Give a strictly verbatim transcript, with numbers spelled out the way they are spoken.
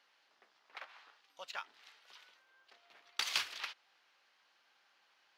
こっちか。